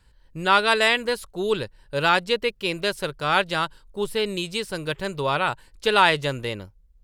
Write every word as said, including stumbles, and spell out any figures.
नागालैंड दे school राज्य ते केंदर सरकार जां कुसै निजी संगठन द्वारा चलाए जंदे न।